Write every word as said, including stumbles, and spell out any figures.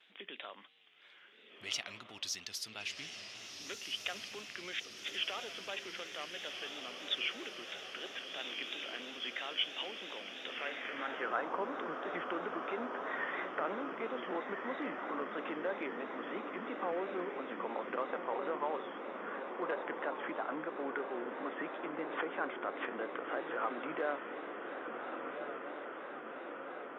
entwickelt haben. Welche Angebote sind das zum Beispiel? Wirklich ganz bunt gemischt. Ich starte zum Beispiel schon damit, dass wenn man zur Schule betritt, dann gibt es einen musikalischen Pausengong. Das heißt, wenn man hier reinkommt und die Stunde beginnt, dann geht es los mit Musik. Und unsere Kinder gehen mit Musik in die Pause und sie kommen auch wieder aus der Pause raus. Oder es gibt ganz viele Angebote, wo Musik in den Fächern stattfindet. Das heißt, wir haben Lieder